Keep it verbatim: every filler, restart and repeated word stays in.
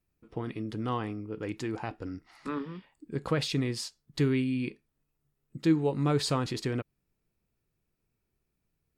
point in denying that they do happen. Mm-hmm. The question is, do we do what most scientists do in